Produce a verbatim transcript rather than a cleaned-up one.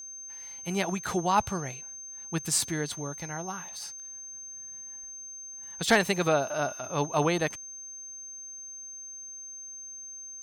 And yet we cooperate with the Spirit's work in our lives. I was trying to think of a, a, a, a way to